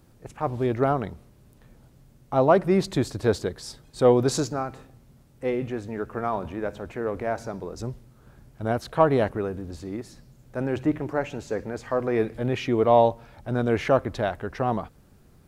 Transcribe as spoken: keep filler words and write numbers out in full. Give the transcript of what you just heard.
it's probably a drowning. I like these two statistics. So this is not age as in your chronology, that's arterial gas embolism, and that's cardiac-related disease. Then there's decompression sickness, hardly an issue at all, and then there's shark attack or trauma.